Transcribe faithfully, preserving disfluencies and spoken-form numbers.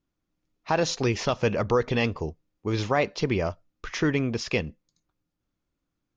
Hattersley suffered a broken ankle, with his right tibia protruding the skin.